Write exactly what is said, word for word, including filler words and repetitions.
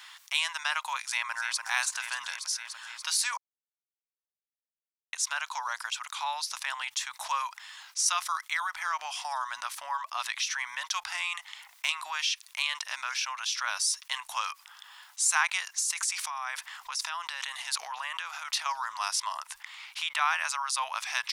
and the medical examiners as defendants. The suit its medical records would cause the family to, quote, suffer irreparable harm in the form of extreme mental pain, anguish, and emotional distress, end quote. Saget, sixty-five, was found dead in his Orlando hotel room last month. He died as a result of head